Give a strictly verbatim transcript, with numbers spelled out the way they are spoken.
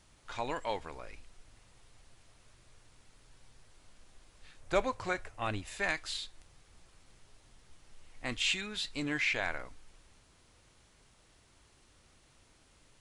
Color Overlay. Double-click on Effects and choose Inner Shadow.